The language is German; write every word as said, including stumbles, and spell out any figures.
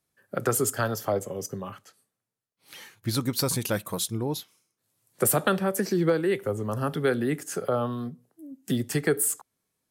Das ist keinesfalls ausgemacht. Wieso gibt es das nicht gleich kostenlos? Das hat man tatsächlich überlegt. Also man hat überlegt, ähm, die Tickets